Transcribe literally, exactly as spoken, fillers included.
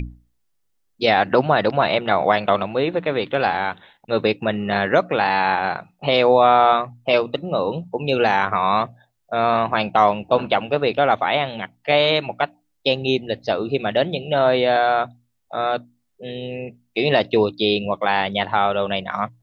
Dạ đúng rồi, đúng rồi, em nào hoàn toàn đồng ý với cái việc đó là người Việt mình à, rất là theo ờ, theo tín ngưỡng, cũng như là họ ờ, hoàn toàn tôn trọng cái việc đó là phải ăn mặc cái một cách trang nghiêm lịch sự khi mà đến những nơi ờ, ờ, ừm, kiểu như là chùa chiền hoặc là nhà thờ đồ này nọ.